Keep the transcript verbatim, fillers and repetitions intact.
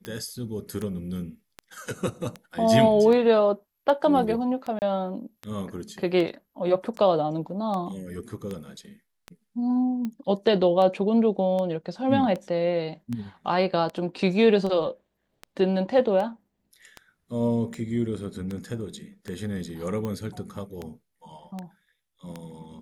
떼쓰고 들어눕는 알지 어, 뭔지? 오히려 따끔하게 오히려 훈육하면 어 그렇지. 그게 어, 역효과가 나는구나. 어 역효과가 나지. 음, 어때? 너가 조곤조곤 이렇게 음. 설명할 때 음. 아이가 좀 귀 기울여서 듣는 태도야? 어, 귀 기울여서 듣는 태도지. 대신에 이제 여러 번 설득하고, 어, 어, 어,